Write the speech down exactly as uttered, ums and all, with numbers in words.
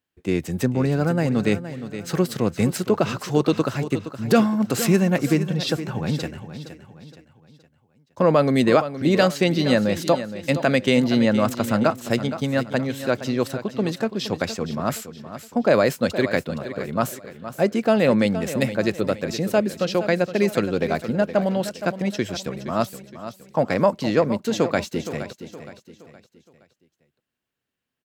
で全然盛り上がらないので、そろそろ電通とか博報堂とか入ってドーンと盛大なイベントにしちゃった方がいいんじゃない？この番組ではフリーランスエンジニアの S とエンタメ系エンジニアのアスカさんが最近気になったニュースや記事をサクッと短く紹介しております。今回は S の一人回答になっております。 アイティー 関連をメインにですね、ガジェットだったり新サービスの紹介だったり、それぞれが気になったものを好き勝手にチョイスしております。今回も記事をみっつ紹介していきたいと